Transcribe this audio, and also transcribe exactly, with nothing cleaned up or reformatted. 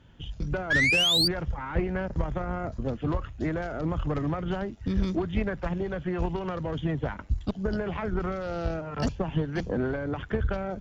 نتاعو ويرفع عينه تبعثها في الوقت الى المخبر المرجعي وتجينا التحليله في غضون أربعة وعشرين ساعه. بالنسبه للحجر الصحي الحقيقه